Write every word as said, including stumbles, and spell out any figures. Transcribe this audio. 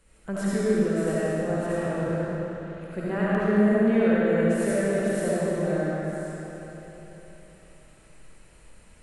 Unscrewed was it once however, it could not bring them nearer than a circuit of several yards.